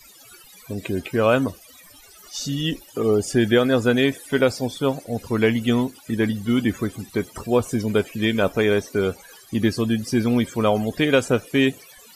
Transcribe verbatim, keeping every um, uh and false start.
donc euh, Q R M, qui euh, ces dernières années fait l'ascenseur entre la Ligue un et la Ligue deux. Des fois ils font peut-être trois saisons d'affilée, mais après ils restent, euh, ils descendent une saison, ils font la remontée. Et là ça fait